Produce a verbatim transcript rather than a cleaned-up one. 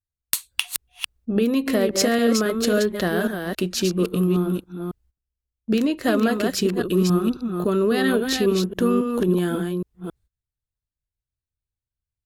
Binika cayi macol tar kicibo i ngom. Binika ma kicibo i ngom kun wene ocibo tung kunyango.